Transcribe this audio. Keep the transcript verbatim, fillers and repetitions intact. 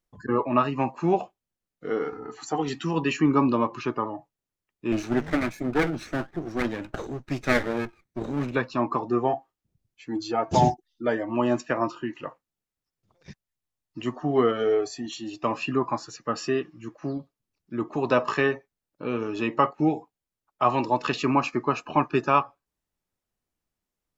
Donc, euh, on arrive en cours. Euh, faut savoir que j'ai toujours des chewing-gums dans ma pochette avant. Et je voulais prendre un chewing-gum, je fais un tour, je vois, il y a le gros pétard euh, rouge là qui est encore devant. Je me dis, attends, là, il y a moyen de faire un truc là. Du coup, euh, c'est- j'étais en philo quand ça s'est passé. Du coup, le cours d'après, euh, j'avais pas cours. Avant de rentrer chez moi, je fais quoi? Je prends le pétard.